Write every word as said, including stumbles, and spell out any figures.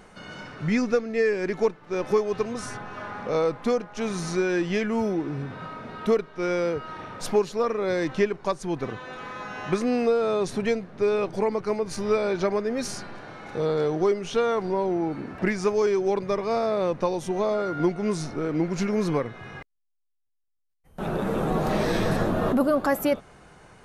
Биыл да міне рекорд қойып отырмыз. төрт жүз елу төрт спортшылар келіп қатысып отыр. Біздің студент құрама командасы да жаман емес. Ойымша, мынау призовой орындарға таласуға мүмкіншілігіміз бар. Бүгін қасиет